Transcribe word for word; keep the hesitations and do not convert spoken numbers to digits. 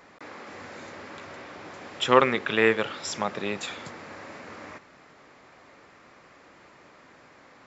черный клевер смотреть